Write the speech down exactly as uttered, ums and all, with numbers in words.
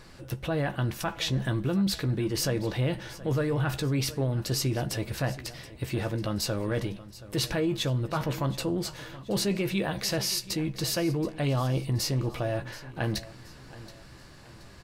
The player and faction emblems can be disabled here, although you'll have to respawn to see that take effect, if you haven't done so already. This page on the Battlefront tools also gives you access to disable A I in single player and